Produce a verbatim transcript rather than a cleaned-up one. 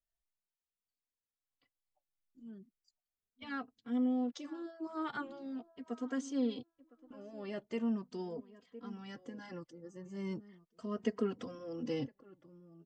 うん。いや、あの、基本は、あの、やっぱ正しいのをやってるのと、あの、やってないのとで全然変わってくると思うんで、